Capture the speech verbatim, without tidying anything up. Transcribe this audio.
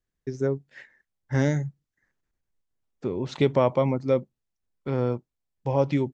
ये सब हैं। तो उसके पापा मतलब अ, बहुत ही